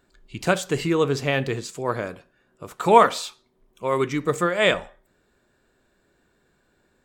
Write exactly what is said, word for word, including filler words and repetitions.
He touched the heel of his hand to his forehead. Of course! Or would you prefer ale?